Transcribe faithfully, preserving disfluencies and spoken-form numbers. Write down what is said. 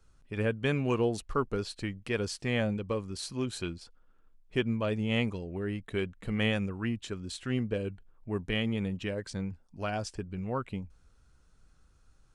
It had been Woodhull's purpose to get a stand above the sluices, hidden by the angle where he could command the reach of the stream bed where Banion and Jackson last had been working.